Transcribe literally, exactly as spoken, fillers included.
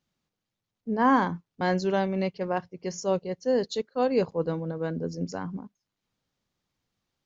نه، منظورم اینه که وقتی که ساکته چه کاریه خودمونه بندازیم زحمت.